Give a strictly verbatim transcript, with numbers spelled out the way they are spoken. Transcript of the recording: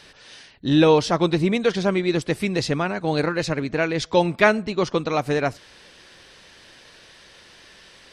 Los acontecimientos que se han vivido este fin de semana, con errores arbitrales, con cánticos contra la Federación